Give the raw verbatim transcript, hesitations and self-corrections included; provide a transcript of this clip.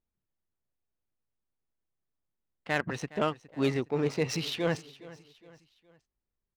Cara, pra você ter uma coisa, eu comecei a assistir umas